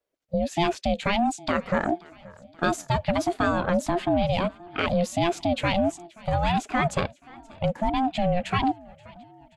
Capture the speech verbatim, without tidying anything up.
U C S D Tritons dot com. Also, give us a follow on social media at U C S D Tritons for the latest content, including Junior Triton.